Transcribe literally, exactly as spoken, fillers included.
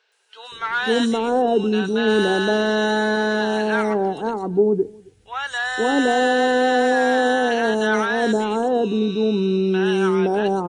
ثم عابدون ما أعبد ولا أنا عابد ما